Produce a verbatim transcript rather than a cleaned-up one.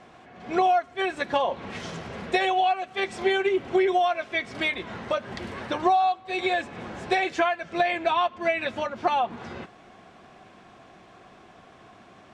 nor physical. They want to fix immunity, we want to fix immunity. But the wrong thing is, they trying to blame the operators for the problem.